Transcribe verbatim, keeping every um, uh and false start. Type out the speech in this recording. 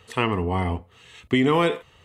time in a while. But you know what?